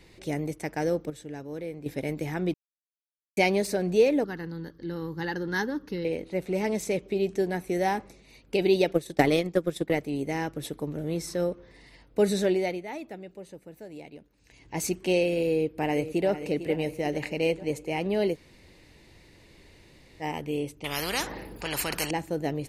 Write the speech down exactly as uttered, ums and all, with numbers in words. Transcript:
que han destacado por su labor en diferentes ámbitos. Este año son diez los galardonados que reflejan ese espíritu de una ciudad que brilla por su talento, por su creatividad, por su compromiso, por su solidaridad y también por su esfuerzo diario. Así que para deciros que el Premio Ciudad de Jerez de este año de Extremadura, por los fuertes lazos de amistad